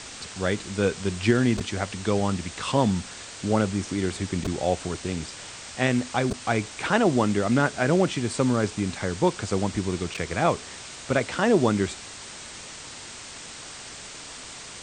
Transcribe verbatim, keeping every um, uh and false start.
right? The the journey that you have to go on to become one of these leaders who can do all four things. And I I kind of wonder, I'm not, I don't want you to summarize the entire book because I want people to go check it out, but I kind of wonder